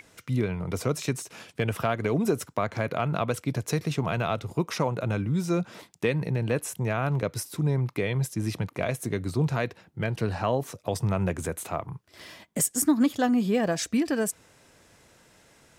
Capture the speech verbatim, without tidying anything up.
spielen. Und das hört sich jetzt wie eine Frage der Umsetzbarkeit an, aber es geht tatsächlich um eine Art Rückschau und Analyse, denn in den letzten Jahren gab es zunehmend Games, die sich mit geistiger Gesundheit, Mental Health, auseinandergesetzt haben. Es ist noch nicht lange her, da spielte das